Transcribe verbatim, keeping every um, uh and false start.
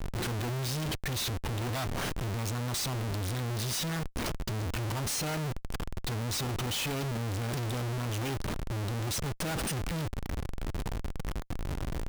de musique, puis se produira dans un ensemble de vingt musiciens, dans les plus grandes salles. Vincent Pochon va également jouer dans le spectacle. Et puis,